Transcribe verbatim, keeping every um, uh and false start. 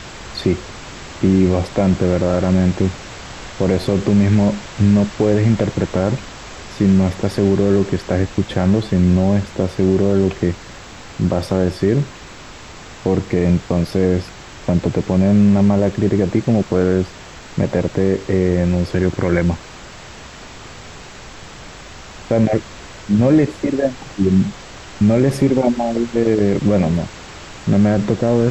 Sí, y bastante verdaderamente. Por eso tú mismo no puedes interpretar si no estás seguro de lo que estás escuchando, si no estás seguro de lo que vas a decir, porque entonces tanto te ponen una mala crítica a ti como puedes meterte en un serio problema. O sea, no, no le sirve a nadie, no le sirve a nadie, bueno, no, no me ha tocado